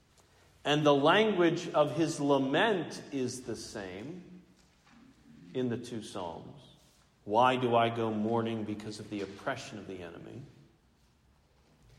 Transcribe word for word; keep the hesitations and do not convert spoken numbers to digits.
And the language of his lament is the same in the two Psalms. Why do I go mourning because of the oppression of the enemy?